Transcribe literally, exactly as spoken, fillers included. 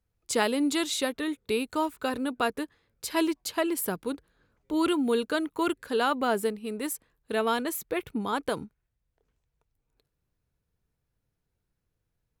Challenger shuttle take of کرنہٕ پتہٕ چھلہِ چھلہِ سپُد پوٗرٕ ملکن کوٚر خلابازن ہنٛدس روانس پیٹھ ماتم۔